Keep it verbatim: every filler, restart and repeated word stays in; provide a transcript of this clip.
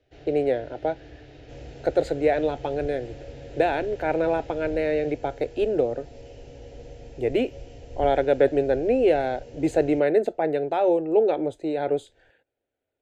ininya apa ketersediaan lapangannya gitu. Dan karena lapangannya yang dipakai indoor, jadi olahraga badminton ini ya bisa dimainin sepanjang tahun. Lu nggak mesti harus